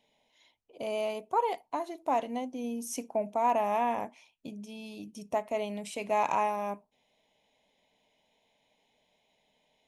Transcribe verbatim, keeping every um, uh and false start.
É, para, a gente para, né, de se comparar e de estar querendo chegar a